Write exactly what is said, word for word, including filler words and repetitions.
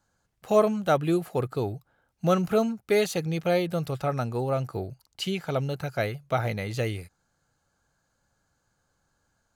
Form W four खौ मोनफ्रोम पे-चेकनिफ्राय दोनथ'थारनांगौ रांखौ थि खालामनो थाखाय बाहायनाय जायो।